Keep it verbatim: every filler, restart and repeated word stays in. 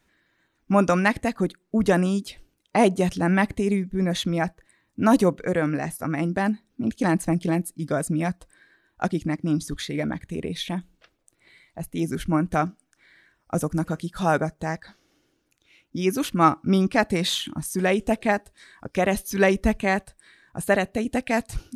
Mondom nektek, hogy ugyanígy egyetlen megtérő bűnös miatt nagyobb öröm lesz a mennyben, mint kilencvenkilenc igaz miatt, akiknek nincs szüksége megtérésre. Ezt Jézus mondta azoknak, akik hallgatták. Jézus ma minket és a szüleiteket, a keresztszüleiteket, a szeretteiteket